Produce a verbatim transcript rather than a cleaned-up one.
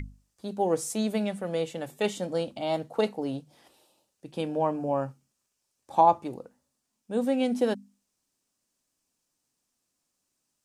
people receiving information efficiently and quickly became more and more popular. Moving into the